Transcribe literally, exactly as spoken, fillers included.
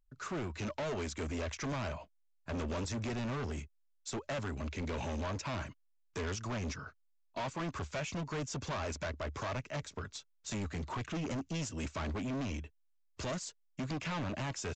The crew can always go the extra mile, and the ones who get in early so everyone can go home on time. There's Grainger, offering professional-grade supplies backed by product experts so you can quickly and easily find what you need. Plus, you can count on access